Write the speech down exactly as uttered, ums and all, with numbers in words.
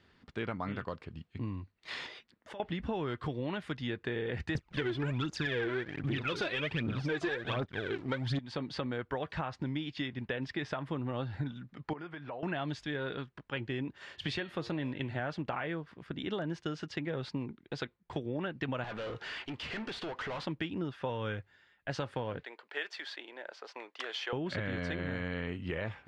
Det er der mange, der mm. godt kan lide. Ikke? Mm. For at blive på øh, corona, fordi at, øh, det bliver vi simpelthen nødt til, øh, vi er nødt til at anerkende det. Til, øh, man kan sige, som, som uh, broadcastende medie i den danske samfund, man også bundet ved lov nærmest ved at bringe det ind. Specielt for sådan en, en herre som dig jo, fordi et eller andet sted, så tænker jeg jo sådan, altså corona, det må da have været en kæmpe stor klods om benet for... Øh, Altså for den competitive scene, altså sådan de her shows og de her ting? Øh, ja,